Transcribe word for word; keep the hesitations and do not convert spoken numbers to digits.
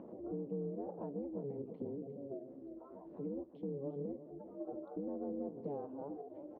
ambwira abiboneye ati ntimukibone n'abanyabyaha